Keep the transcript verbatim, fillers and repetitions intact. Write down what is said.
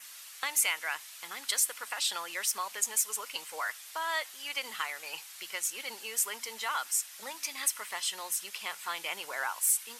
I'm Sandra, and I'm just the professional your small business was looking for. But you didn't hire me because you didn't use LinkedIn Jobs. LinkedIn has professionals you can't find anywhere else,